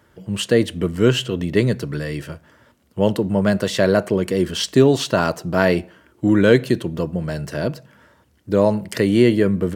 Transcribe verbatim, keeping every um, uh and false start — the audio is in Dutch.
Om steeds bewuster die dingen te beleven. Want op het moment dat jij letterlijk even stilstaat bij hoe leuk je het op dat moment hebt, dan creëer je een